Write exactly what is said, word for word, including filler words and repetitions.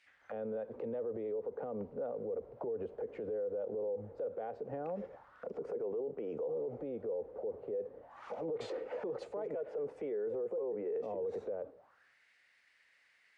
and that can never be overcome. Uh, what a gorgeous picture there of that little, is that a basset hound? That looks like a little beagle. A little beagle, poor kid. It looks, it looks frightening. He's got some fears or but, phobia issues. Oh, look at that.